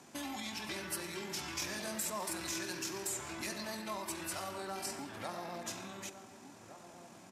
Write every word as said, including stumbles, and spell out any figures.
Ujrzy więcej już, siedem sosen, siedem brzus, jednej nocy cały las utracił.